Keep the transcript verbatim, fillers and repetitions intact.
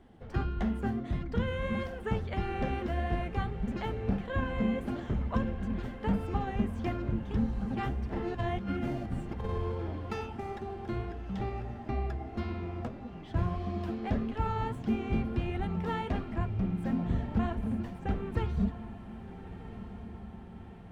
Tatzen drehen sich elegant im Kreis und das Mäuschen kichert leis. Schau im Gras, die vielen kleinen Katzen passen sich